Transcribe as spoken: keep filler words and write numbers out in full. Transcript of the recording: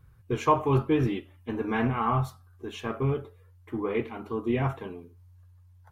The shop was busy, and the man asked the shepherd to wait until the afternoon.